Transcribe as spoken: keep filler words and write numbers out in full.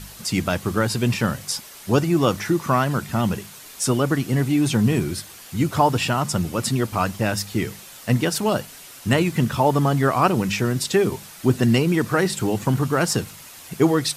To you by Progressive Insurance. Whether you love true crime or comedy, celebrity interviews or news, you call the shots on what's in your podcast queue. And guess what? Now you can call them on your auto insurance too with the Name Your Price tool from Progressive. It works